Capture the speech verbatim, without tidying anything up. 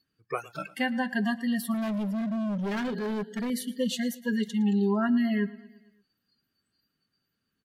planetare. Chiar dacă datele sunt la nivel mondial, trei sute șaisprezece milioane